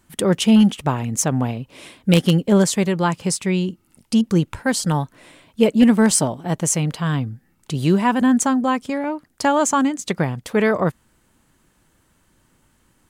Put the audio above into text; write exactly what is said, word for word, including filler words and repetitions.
or changed by in some way, making illustrated Black history deeply personal, yet universal at the same time. Do you have an unsung Black hero? Tell us on Instagram, Twitter, or